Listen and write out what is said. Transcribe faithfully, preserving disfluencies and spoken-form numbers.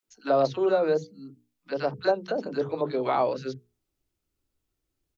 la basura, ves, ves las plantas, entonces como que wow, o sea, es